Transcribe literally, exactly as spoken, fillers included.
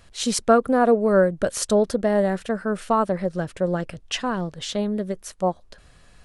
She spoke not a word, but stole to bed after her father had left her like a child ashamed of its fault.